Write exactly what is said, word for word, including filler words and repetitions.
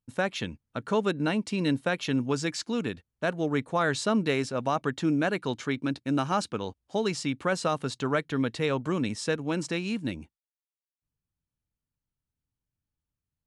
infection, a COVID nineteen infection was excluded. That will require some days of opportune medical treatment in the hospital, Holy See Press Office Director Matteo Bruni said Wednesday evening.